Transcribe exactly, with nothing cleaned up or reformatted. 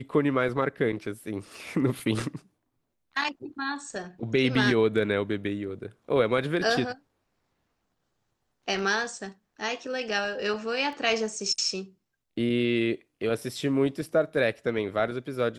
ícone mais marcante, assim, no fim. Ai, que massa. O Que Baby massa. Yoda, né? O bebê Yoda. Oh, é mó divertido. Aham. É massa? Ai, que legal. Eu eu vou ir atrás de assistir. E eu assisti muito Star Trek também, vários episódios.